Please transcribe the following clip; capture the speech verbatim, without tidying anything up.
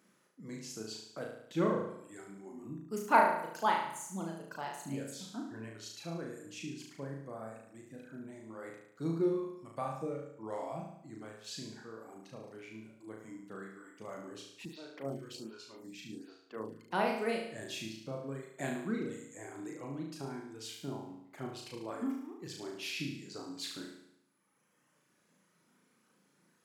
meets this adorable young woman. Who's part of the class, one of the classmates. Yes, uh-huh. Her name is Talia, and she is played by, let me get her name right, Gugu Mbatha-Raw. You might have seen her on television looking very, very glamorous. She's not glamorous in this movie, she is adorable. I agree. And she's bubbly, and really, and the only time this film comes to life mm-hmm. is when she is on the screen.